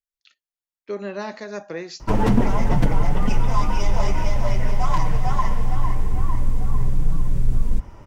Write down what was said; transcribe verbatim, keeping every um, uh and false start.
Tornerà a casa presto.